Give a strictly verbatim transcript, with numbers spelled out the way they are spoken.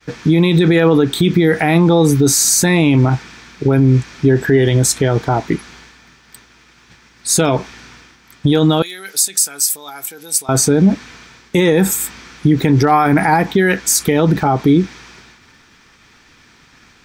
you need to be able to keep your angles the same when you're creating a scale copy. So you'll know you're successful after this lesson if you can draw an accurate scaled copy